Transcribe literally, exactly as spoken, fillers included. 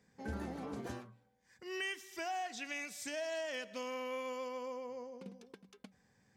me fez vencedor.